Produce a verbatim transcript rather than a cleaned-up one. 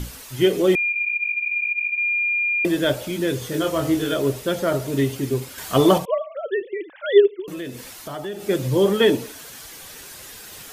যে ওই চীনের সেনাবাহিনীরা অত্যাচার করেছিল, আল্লাহ তাদেরকে ধরলেন,